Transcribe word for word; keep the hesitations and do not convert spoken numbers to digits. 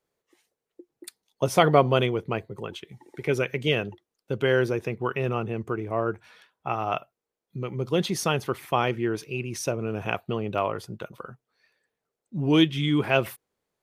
let's talk about money with Mike McGlinchey, because again, the Bears, I think, were in on him pretty hard. Uh, McGlinchey signs for five years, eighty-seven and a half million dollars in Denver. Would you have